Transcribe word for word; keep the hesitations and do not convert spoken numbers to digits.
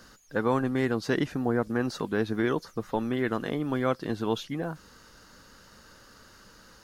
Er wonen meer dan zeven miljard mensen op deze wereld, waarvan meer dan één miljard in zowel China